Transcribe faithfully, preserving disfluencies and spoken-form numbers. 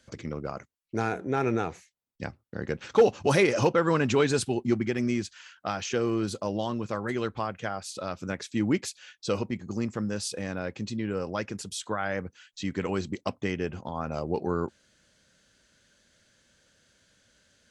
the kingdom of God. Not, not enough. Yeah, very good. Cool. Well, hey, I hope everyone enjoys this. We'll, you'll be getting these uh, shows along with our regular podcasts uh, for the next few weeks. So I hope you could glean from this and uh, continue to like and subscribe so you could always be updated on uh, what we're